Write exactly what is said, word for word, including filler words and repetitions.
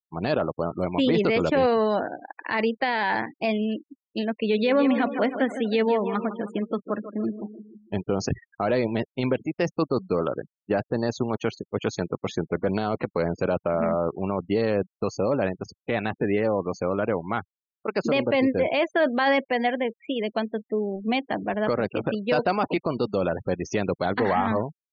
manera, lo, lo hemos sí, visto. Sí, de hecho, ahorita en, en lo que yo llevo mis apuestas, sí llevo más ochocientos por ciento. Entonces, ahora invertiste estos dos dólares, ya tenés un ochocientos por ciento ganado, que pueden ser hasta sí. unos diez, doce dólares, entonces que ganaste diez o doce dólares o más. Porque eso, Depende, eso va a depender de sí, de cuánto tú metas, ¿verdad? Correcto. Si yo... Estamos aquí con dos dólares, pues diciendo, pues algo Ajá. bajo,